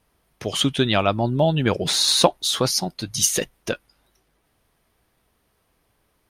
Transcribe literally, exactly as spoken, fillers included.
Pour soutenir l'amendement numéro cent soixante-dix-sept.